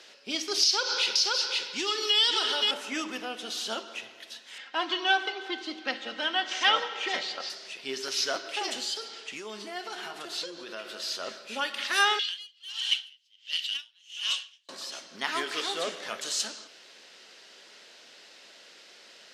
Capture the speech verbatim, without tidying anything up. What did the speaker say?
is the subject. subject. You never you have ne- a fugue without a subject, and nothing fits it better than a subject. Here's the subject. Not a subject. You'll never have a fugue without a subject. Like how? Now here's a subject.